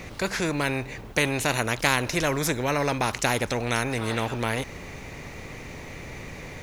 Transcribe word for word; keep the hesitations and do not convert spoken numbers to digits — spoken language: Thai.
ก็คือมันเป็นสถานการณ์ที่เรารู้สึกว่าเราลำบากใจกับตรงนั้นอย่างนี้เนาะคุณไม้